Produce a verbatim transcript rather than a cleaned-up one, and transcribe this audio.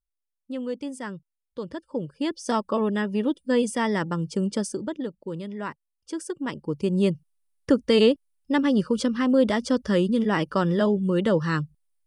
Nhiều người tin rằng tổn thất khủng khiếp do coronavirus gây ra là bằng chứng cho sự bất lực của nhân loại trước sức mạnh của thiên nhiên. Thực tế, năm hai nghìn không trăm hai mươi đã cho thấy nhân loại còn lâu mới đầu hàng.